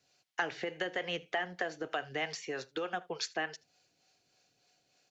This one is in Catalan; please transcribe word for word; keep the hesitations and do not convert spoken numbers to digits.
El fet de tenir tantes dependències dóna constància